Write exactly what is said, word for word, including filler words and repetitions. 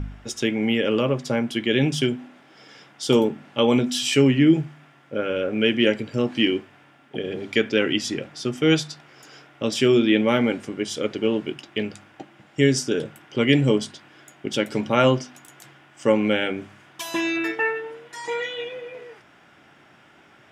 has taken me a lot of time to get into. So I wanted to show you, uh, maybe I can help you uh, get there easier. So first I'll show you the environment for which I develop it in. Here's the plugin host, which I compiled from um,